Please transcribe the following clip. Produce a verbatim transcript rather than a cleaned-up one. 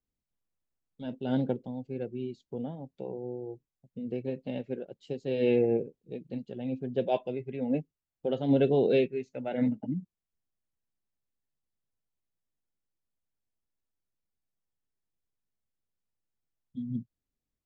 मैं प्लान करता हूँ फिर अभी इसको ना, तो अपन देख लेते हैं फिर अच्छे से। एक दिन चलेंगे फिर जब आप कभी फ्री होंगे, थोड़ा सा मेरे को एक इसके बारे में बताना। हम्म।